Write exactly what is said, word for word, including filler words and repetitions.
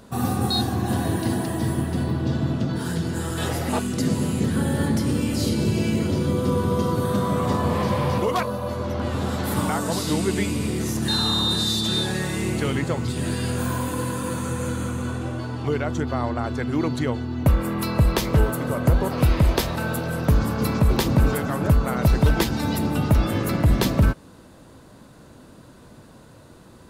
Modmand! Der er kommet nogen ved bilen. 저리 정치. Người đã truyền vào là Trần Hữu Đông Triều. Một kỹ thuật rất tốt. Người cao nhất là Trần Công Vinh.